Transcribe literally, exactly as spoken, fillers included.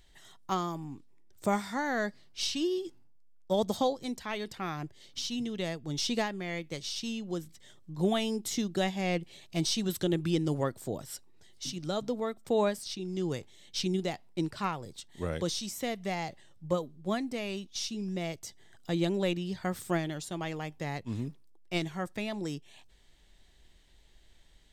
Um, for her, she, all the whole entire time, she knew that when she got married, that she was going to go ahead and she was going to be in the workforce. She loved the workforce. She knew it. She knew that in college. Right. But she said that, but one day she met a young lady, her friend or somebody like that, mm-hmm. and her family.